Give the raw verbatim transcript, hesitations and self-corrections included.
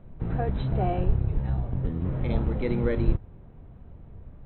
Approach day. And we're getting ready